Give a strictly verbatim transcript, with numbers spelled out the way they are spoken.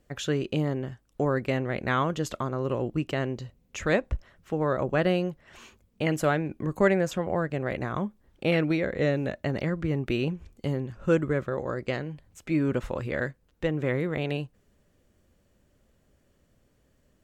actually in Oregon right now, just on a little weekend trip for a wedding. And so I'm recording this from Oregon right now, and we are in an Airbnb in Hood River, Oregon. It's beautiful here. Been very rainy.